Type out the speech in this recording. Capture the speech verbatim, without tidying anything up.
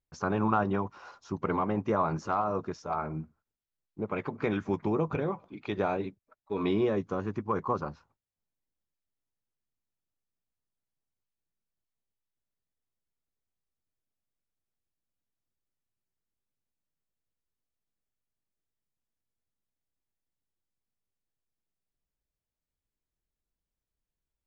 están en un año supremamente avanzado, que están, me parece como que en el futuro, creo, y que ya hay comida y todo ese tipo de cosas.